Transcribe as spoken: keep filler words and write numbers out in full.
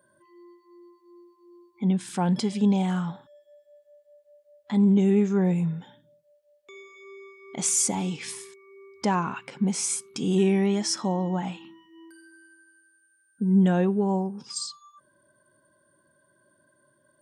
And in front of you now, a new room, a safe, dark, mysterious hallway, no walls,